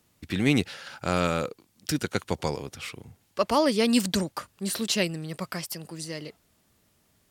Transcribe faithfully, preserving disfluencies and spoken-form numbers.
и пельмени. А ты-то как попала в это шоу? Попала я не вдруг, не случайно меня по кастингу взяли.